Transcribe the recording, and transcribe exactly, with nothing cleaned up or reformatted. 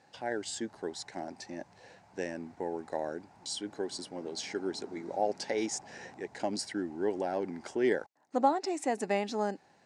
higher sucrose content than Beauregard. Sucrose is one of those sugars that we all taste. It comes through real loud and clear. Labonte says Evangeline